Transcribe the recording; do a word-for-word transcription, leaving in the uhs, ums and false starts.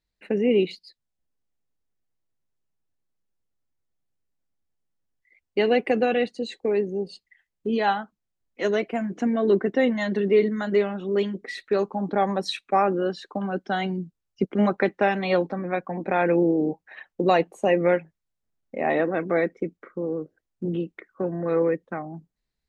fazer isto. Ele é que adora estas coisas. E há. Ele é que é muito maluco. Eu tenho, no outro dia lhe mandei uns links para ele comprar umas espadas, como eu tenho, tipo uma katana, e ele também vai comprar o, o lightsaber. Yeah, ele é bem, tipo geek como eu, então.